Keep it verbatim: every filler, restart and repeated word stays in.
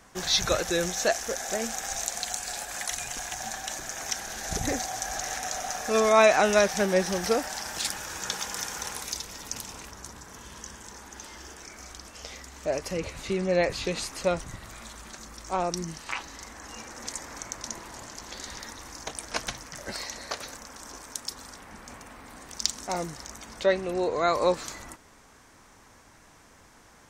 She's got to do them separately. Alright, I'm going to turn those ones off. It'll take a few minutes just to um, um, drain the water out of.